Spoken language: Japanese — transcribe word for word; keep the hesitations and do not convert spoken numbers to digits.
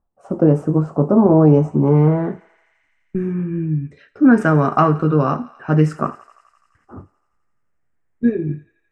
外で過ごすことも多いですね。うん。トメさんはアウトドア派ですか？うん。